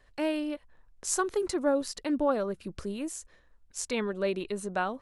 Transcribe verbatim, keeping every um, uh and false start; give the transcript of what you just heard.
A something to roast and boil, if you please, stammered Lady Isabel.